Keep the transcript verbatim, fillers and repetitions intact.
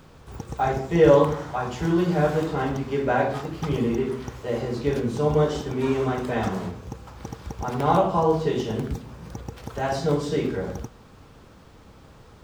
I feel I truly have the time to give back to the community that has given so much to me and my family. I'm not a politician. That's no secret.